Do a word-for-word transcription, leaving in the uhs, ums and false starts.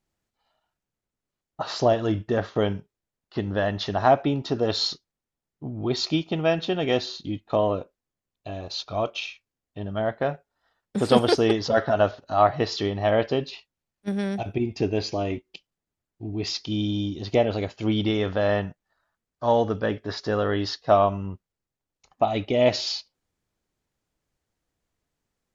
a slightly different convention. I have been to this whiskey convention, I guess you'd call it uh, Scotch in America, because obviously it's our kind of our history and heritage. Hmm. I've been to this like whiskey, again, it was like a three day event. All the big distilleries come, but I guess